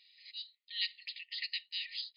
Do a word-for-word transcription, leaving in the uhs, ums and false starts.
La construcció de ponts